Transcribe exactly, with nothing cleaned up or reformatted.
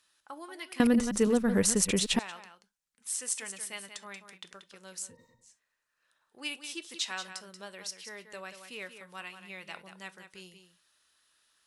A woman had come in to deliver her sister's child, sister in a sanatorium for tuberculosis. We to keep the child until the mother is cured, though I fear from what I hear that will never be.